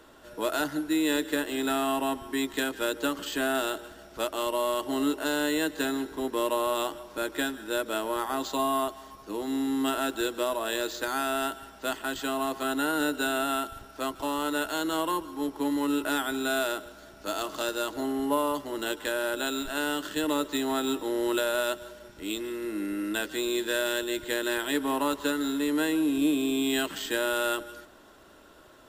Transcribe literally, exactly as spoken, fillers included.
وأهديك إلى ربك فتخشى فأراه الآية الكبرى فكذب وعصى ثم أدبر يسعى فحشر فنادى فقال أنا ربكم الأعلى فأخذه الله نكال الآخرة والأولى إن في ذلك لعبرة لمن يخشى.